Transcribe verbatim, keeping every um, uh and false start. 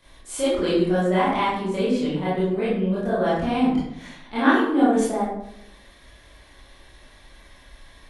simply because that accusation had been written with the left hand. And I've noticed that